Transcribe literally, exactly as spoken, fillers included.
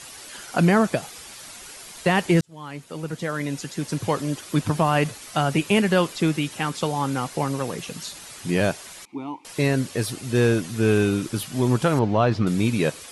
America. That is why the Libertarian Institute's important. We provide uh, the antidote to the Council on uh, Foreign Relations. Yeah. Well, and as the the as when we're talking about lies in the media,